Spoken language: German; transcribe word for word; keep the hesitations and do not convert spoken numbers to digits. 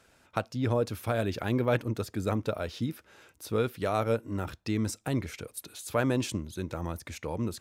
hat die heute feierlich eingeweiht und das gesamte Archiv, zwölf Jahre nachdem es eingestürzt ist. Zwei Menschen sind damals gestorben. Das